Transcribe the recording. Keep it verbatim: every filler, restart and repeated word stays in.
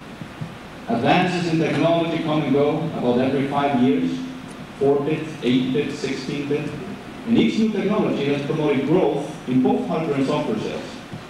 Advances in technology come and go about every five years, four bit, eight bit, sixteen bit. And each new technology has promoted growth in both hardware and software sales.